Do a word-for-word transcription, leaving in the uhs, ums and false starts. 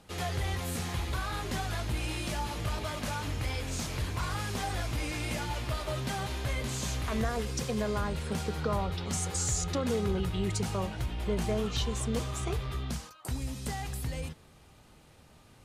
A night in the life of the gorgeous, stunningly beautiful, vivacious Mitzi.